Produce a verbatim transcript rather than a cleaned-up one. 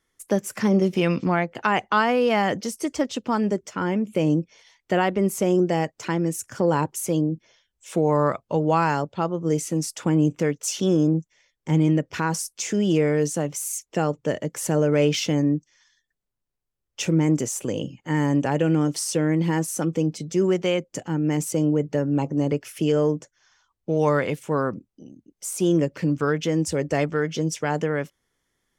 That's kind of you, Mark. I, I uh, just to touch upon the time thing, that I've been saying that time is collapsing for a while, probably since twenty thirteen. And in the past two years, I've felt the acceleration tremendously. And I don't know if CERN has something to do with it, uh, messing with the magnetic field, or if we're seeing a convergence or a divergence, rather, of